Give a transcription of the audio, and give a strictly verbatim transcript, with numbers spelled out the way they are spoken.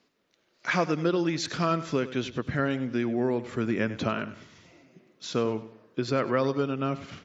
how the Middle East conflict is preparing the world for the end time. So is that relevant enough?